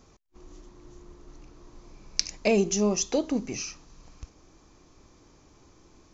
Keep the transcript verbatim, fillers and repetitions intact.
эй джой что тупишь